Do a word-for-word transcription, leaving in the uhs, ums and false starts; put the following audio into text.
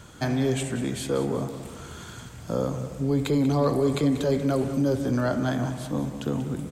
And yesterday, so uh, uh, we can't we can't take no nothing right now. So until we.